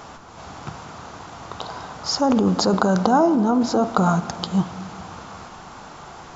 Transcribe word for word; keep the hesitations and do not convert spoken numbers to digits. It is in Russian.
салют загадай нам загадки